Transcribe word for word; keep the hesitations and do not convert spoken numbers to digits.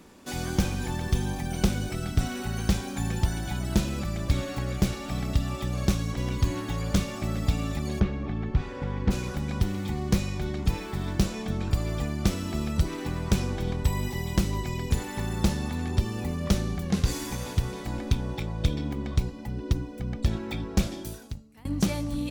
看见你